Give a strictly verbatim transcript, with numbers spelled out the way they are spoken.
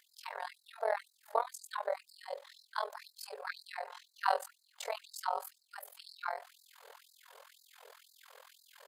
Okay, remember, your performance is not very good. Um, but you see right here, you have trained yourself with V R.